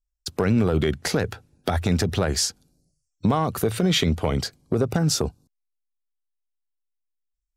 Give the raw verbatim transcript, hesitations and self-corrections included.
spring-loaded clip back into place. Mark the finishing point with a pencil.